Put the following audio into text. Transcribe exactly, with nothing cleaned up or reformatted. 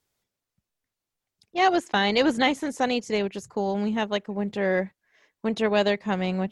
Yeah, it was fine. It was nice and sunny today, which is cool. And we have like a winter winter weather coming, which